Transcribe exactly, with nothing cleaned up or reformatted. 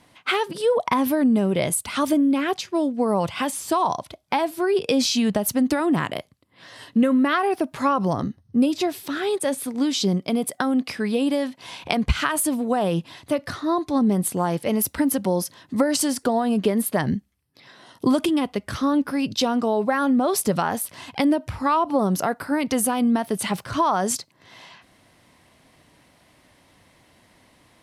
Have you ever noticed how the natural world has solved every issue that's been thrown at it? No matter the problem, nature finds a solution in its own creative and passive way that complements life and its principles versus going against them. Looking at the concrete jungle around most of us and the problems our current design methods have caused,